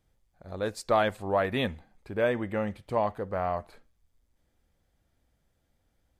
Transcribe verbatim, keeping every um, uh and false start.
Uh, let's dive right in. Today we're going to talk about